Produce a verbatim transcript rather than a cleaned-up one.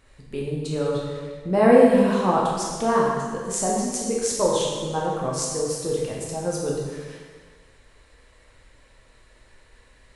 had been endured, Mary in her heart was glad that the sentence of expulsion from Manor Cross still stood against her husband.